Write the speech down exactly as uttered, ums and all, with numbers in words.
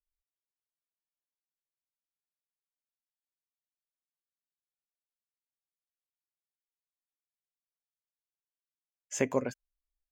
Se corre